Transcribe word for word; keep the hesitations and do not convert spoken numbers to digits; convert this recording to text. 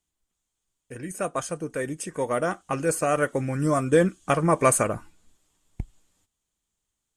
Eliza pasatuta iritsiko gara Alde Zaharreko muinoan den Arma plazara.